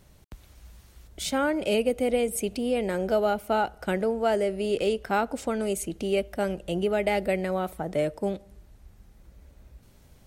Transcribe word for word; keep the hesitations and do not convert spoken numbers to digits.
ޝާން އޭގެތެރެއިން ސިޓީއެއް ނަންގަވާފައި ކަނޑުންވާލެއްވީ އެއީ ކާކުފޮނުވި ސިޓީއެއްކަން އެނގިވަޑައިގަންނަވާ ފަދައަކުން